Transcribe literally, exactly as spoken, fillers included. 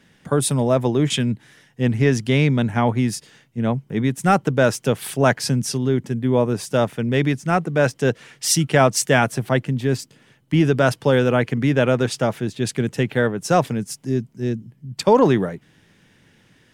personal evolution in his game and how he's, you know, maybe it's not the best to flex and salute and do all this stuff. And maybe it's not the best to seek out stats. If I can just be the best player that I can be, that other stuff is just going to take care of itself. And it's it, it totally right.